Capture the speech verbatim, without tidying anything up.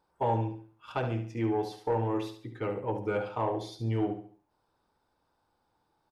on Hannity was former Speaker of the House New.